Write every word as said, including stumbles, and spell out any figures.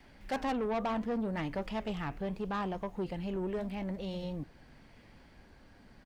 ก็ถ้ารู้ว่าบ้านเพื่อนอยู่ไหนก็แค่ไปหาเพื่อนที่บ้านแล้วก็คุยกันให้รู้เรื่องแค่นั้นเอง